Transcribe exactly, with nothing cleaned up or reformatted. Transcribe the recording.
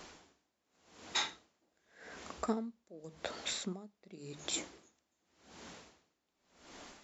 компот смотреть